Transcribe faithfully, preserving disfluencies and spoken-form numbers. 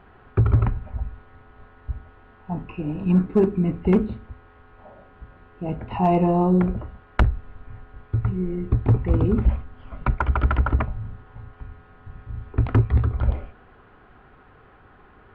Okay, input message. Get title is space.